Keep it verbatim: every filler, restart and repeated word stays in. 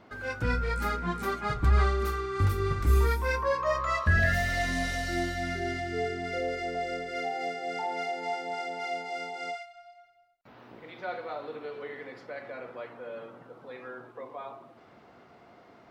Talk about a little bit what you're going to expect out of like the, the flavor profile?